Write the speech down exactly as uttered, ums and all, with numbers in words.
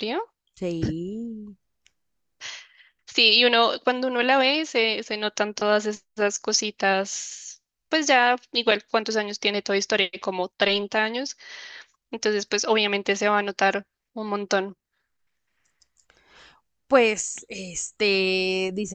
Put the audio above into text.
serio? Sí. Sí, y uno, cuando uno la ve, se, se notan todas esas cositas, pues ya, igual, ¿cuántos años tiene Toy Story? Como treinta años. Entonces, pues obviamente se va a notar un montón. Pues, este, dice